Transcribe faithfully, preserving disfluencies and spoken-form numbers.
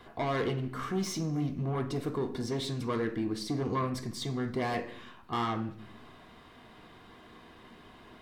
are in increasingly more difficult positions, whether it be with student loans, consumer debt, um,